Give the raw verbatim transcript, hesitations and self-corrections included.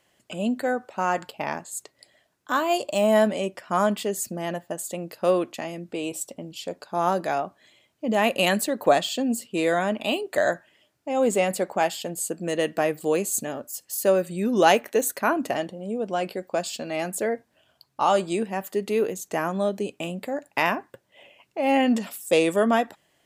Anchor Podcast. I am a conscious manifesting coach. I am based in Chicago, and I answer questions here on Anchor. I always answer questions submitted by voice notes. So if you like this content and you would like your question answered, all you have to do is download the Anchor app and favor my